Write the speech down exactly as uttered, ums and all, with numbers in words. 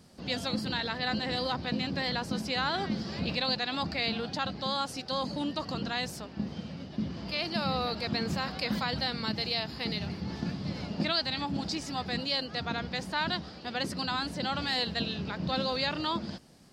Pienso que es una de las grandes deudas pendientes de la sociedad y creo que tenemos que luchar todas y todos juntos contra eso. ¿Qué es lo que pensás que falta en materia de género? Creo que tenemos muchísimo pendiente. Para empezar, me parece que un avance enorme del, del actual gobierno